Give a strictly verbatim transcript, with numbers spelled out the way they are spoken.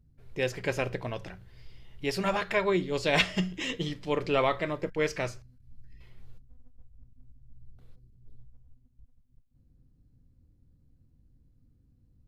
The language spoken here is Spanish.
tienes que casarte con otra. Y es una vaca, güey, o sea, y por la vaca no te puedes casar.